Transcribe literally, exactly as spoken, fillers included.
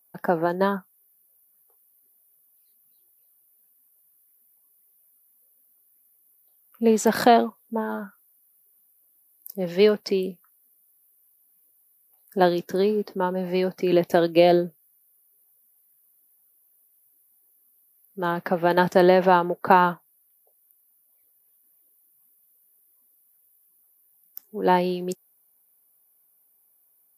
הכוונה. להיזכר מה הביא אותי לריטריט, מה מביא אותי לתרגל, מה כוונת הלב העמוקה. אולי